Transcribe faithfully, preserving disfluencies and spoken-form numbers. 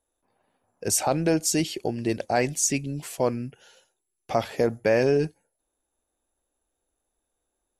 Es handelt sich um den einzigen von Pachelbel